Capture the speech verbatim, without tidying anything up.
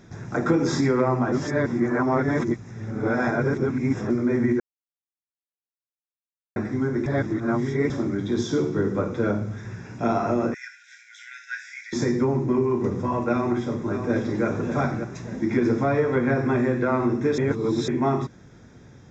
I couldn't see around my head, you know, I had a belief in maybe the communication, pronunciation was just super, but uh, uh, you say don't move or fall down or something like that, you got the fact, because if I ever had my head down like this, it was a month.